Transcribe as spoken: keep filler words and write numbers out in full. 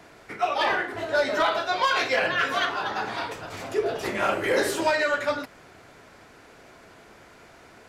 Oh, there it comes. Yeah, you dropped it in the mud again. Get that thing out of here. This is why I never come to